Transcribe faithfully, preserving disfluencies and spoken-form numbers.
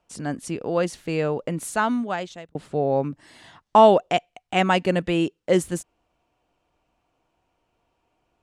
you always feel in some way, shape or form, oh, a- am I going to be, is this